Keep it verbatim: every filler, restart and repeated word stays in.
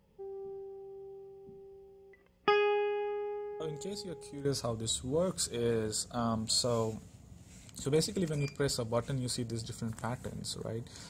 In case you're curious how this works is, um, so so basically when you press a button you see these different patterns, right?